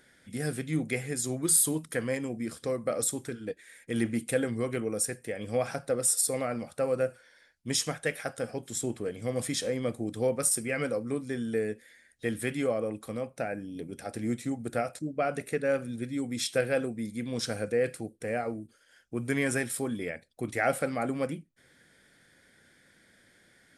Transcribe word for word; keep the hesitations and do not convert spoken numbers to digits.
ليها فيديو جاهز وبالصوت كمان، وبيختار بقى صوت اللي, اللي بيتكلم راجل ولا ست. يعني هو حتى بس صانع المحتوى ده مش محتاج حتى يحط صوته، يعني هو مفيش اي مجهود، هو بس بيعمل ابلود لل للفيديو على القناة بتاع ال... بتاعت اليوتيوب بتاعته، وبعد كده الفيديو بيشتغل وبيجيب مشاهدات وبتاع و... والدنيا زي الفل. يعني كنت عارفة المعلومة دي؟